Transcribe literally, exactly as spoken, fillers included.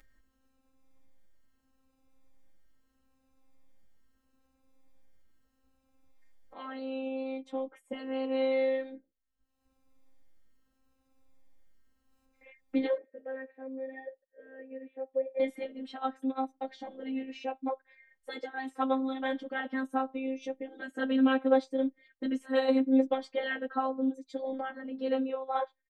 Ay çok severim. Biliyorsun ben akşamları e, yürüyüş yapmayı en sevdiğim şey. Aksine as- akşamları yürüyüş yapmak. Sadece hani sabahları ben çok erken saatte yürüyüş yapıyorum. Mesela benim arkadaşlarım ve biz he- hepimiz başka yerlerde kaldığımız için onlar hani gelemiyorlar.